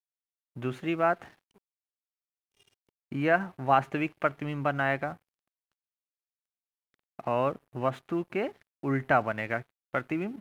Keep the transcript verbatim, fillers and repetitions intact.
दूसरी बात, यह वास्तविक प्रतिबिंब बनाएगा और वस्तु के उल्टा बनेगा। प्रतिबिंब